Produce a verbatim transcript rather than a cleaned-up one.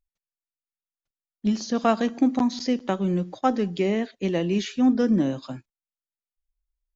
Il sera récompensé par une croix de guerre et la Légion d'honneur.